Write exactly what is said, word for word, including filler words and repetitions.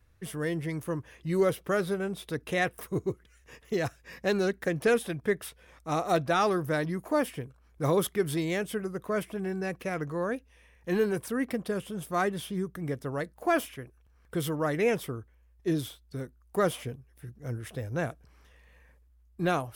ranging from U S presidents to cat food. Yeah, and the contestant picks uh, a dollar value question. The host gives the answer to the question in that category, and then the three contestants vie to see who can get the right question, because the right answer is the question, if you understand that. Now,